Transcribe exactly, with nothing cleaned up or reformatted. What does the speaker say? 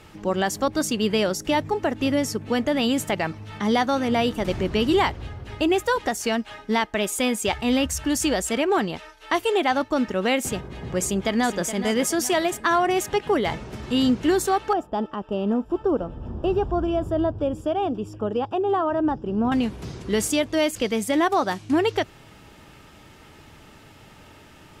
por las fotos y videos que ha compartido en su cuenta de Instagram al lado de la hija de Pepe Aguilar. En esta ocasión, la presencia en la exclusiva ceremonia ha generado controversia, pues internautas en redes sociales ahora especulan e incluso apuestan a que en un futuro ella podría ser la tercera en discordia en el ahora matrimonio. Lo cierto es que desde la boda, Mónica